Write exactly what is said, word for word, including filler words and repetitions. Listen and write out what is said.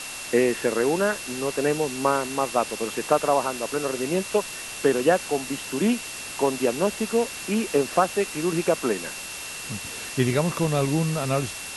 eh, se reúna, no tenemos más, más datos, pero se está trabajando a pleno rendimiento, pero ya con bisturí, con diagnóstico y en fase quirúrgica plena. Y digamos con algún análisis